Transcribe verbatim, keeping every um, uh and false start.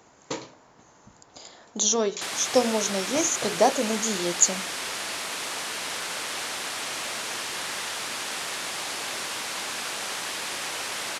джой что можно есть когда ты на диете